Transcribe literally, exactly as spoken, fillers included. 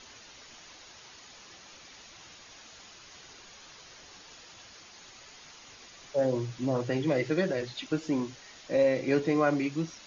É, não, tem demais, isso é verdade. Tipo assim, é, eu tenho amigos